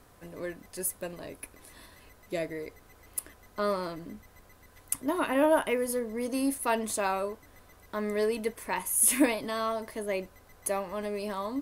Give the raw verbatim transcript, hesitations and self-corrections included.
and we've just been like, yeah, great. Um, no, I don't know. It was a really fun show. I'm really depressed right now because I don't want to be home.